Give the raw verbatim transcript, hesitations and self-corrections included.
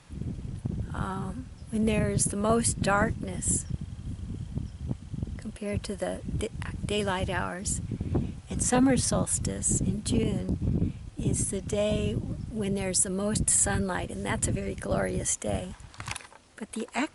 um, when there's the most darkness compared to the daylight hours. And summer solstice in June is the day when there's the most sunlight, and that's a very glorious day. But the